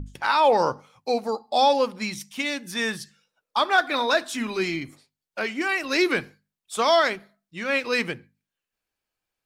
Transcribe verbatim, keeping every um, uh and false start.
power over all of these kids is, I'm not going to let you leave. Uh, you ain't leaving. Sorry, you ain't leaving.